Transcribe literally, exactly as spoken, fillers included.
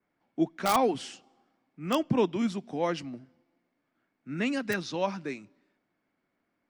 O caos não produz o cosmo, nem a desordem